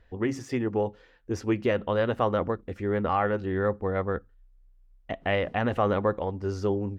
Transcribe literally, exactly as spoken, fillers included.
Reese's Senior Bowl this weekend on N F L Network. If you're in Ireland or Europe, wherever, uh, N F L Network on D A Z N